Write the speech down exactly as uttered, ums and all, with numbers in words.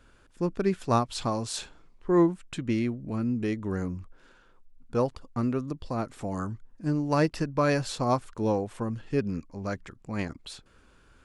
Flippity-Flop's house proved to be one big room, built under the platform and lighted by a soft glow from hidden electric lamps.